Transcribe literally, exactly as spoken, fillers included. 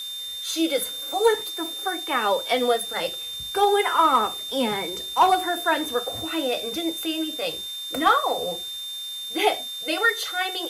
she just flipped the frick out and was like going off, and all of her friends were quiet and didn't say anything. No, that they were chiming